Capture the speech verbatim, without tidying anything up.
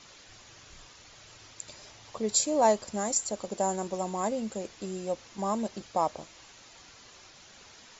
включи лайк настя когда она была маленькой и ее мама и папа